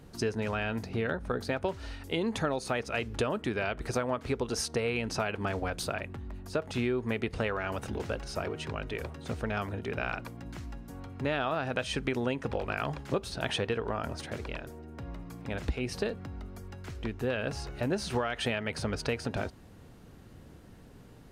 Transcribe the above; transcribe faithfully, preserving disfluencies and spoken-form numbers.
Disneyland here, for example. Internal sites, I don't do that because I want people to stay inside of my website. It's up to you. Maybe play around with it a little bit, decide what you want to do. So for now, I'm going to do that. Now, that should be linkable now. Whoops, actually I did it wrong. Let's try it again. I'm going to paste it, do this, and this is where actually I make some mistakes sometimes.